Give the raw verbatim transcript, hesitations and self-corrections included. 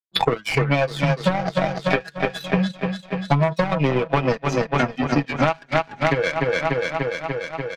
Je mets à son temps, on entend les honnêtes invités de marque.